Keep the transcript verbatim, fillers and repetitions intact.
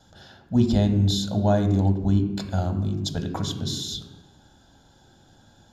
Weekends away, the odd week. Um, we even spent a Christmas